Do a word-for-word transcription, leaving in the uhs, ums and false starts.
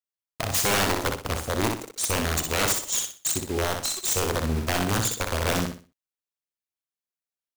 El seu hàbitat preferit són els boscs situats sobre muntanyes o terreny